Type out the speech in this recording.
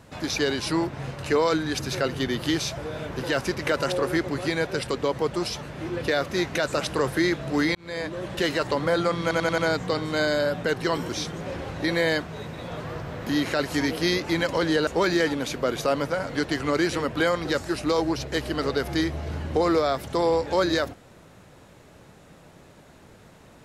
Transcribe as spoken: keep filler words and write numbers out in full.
Της Ιερισσού και όλης της Χαλκιδικής για αυτή την καταστροφή που γίνεται στον τόπο τους και αυτή η καταστροφή που είναι και για το μέλλον των παιδιών τους. Είναι η Χαλκιδική, είναι όλοι, όλοι οι Έλληνες συμπαριστάμεθα, διότι γνωρίζουμε πλέον για ποιους λόγους έχει μεθοδευτεί όλο αυτό, όλη αυτή